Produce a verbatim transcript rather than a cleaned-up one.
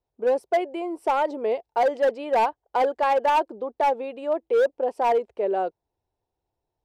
बृहस्पति दिन साँझ में अल जजीरा अल कायदाक दूटा वीडियो टेप प्रसारित केलक।